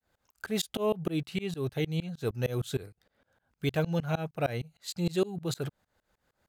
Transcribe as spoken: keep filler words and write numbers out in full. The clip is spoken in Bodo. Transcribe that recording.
खृष्ट ब्रैथि जौथाइनि जोबनायावसो बिथांमोनहा प्राय स्निजौ बोसोर